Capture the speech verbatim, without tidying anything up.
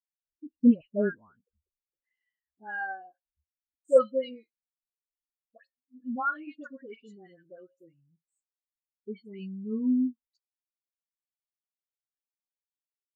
Give me a third one. Uh, so the my interpretation then of those things is they moved